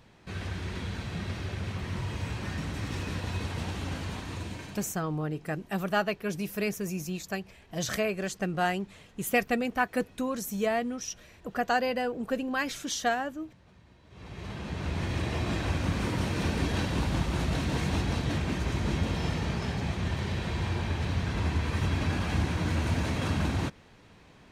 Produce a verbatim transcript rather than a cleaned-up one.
Mónica, a verdade é que as diferenças existem, as regras também, e certamente há catorze anos o Qatar era um bocadinho mais fechado.